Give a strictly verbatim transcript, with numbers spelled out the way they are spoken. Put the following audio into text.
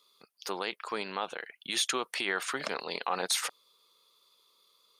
the late Queen Mother, used to appear frequently on its front.